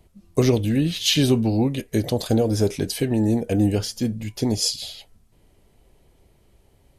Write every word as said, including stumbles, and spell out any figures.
Aujourd'hui, Chizobrug est entraîneur des athlètes féminines à l'université du Tennessee.